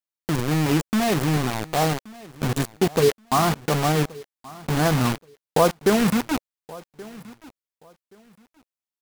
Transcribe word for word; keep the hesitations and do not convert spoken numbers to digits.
Isso não é vinho não, tá? Desculpa aí a marca, mas não é não. Pode ter um vinho. Pode ter um vinho. Pode ter um vinho.